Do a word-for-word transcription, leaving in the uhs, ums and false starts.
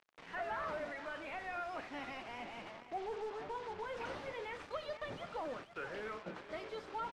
Hello, everybody. Hello. Wait, wait, wait, wait, wait, wait, wait a minute. Where you think you're going? What the hell? They just walked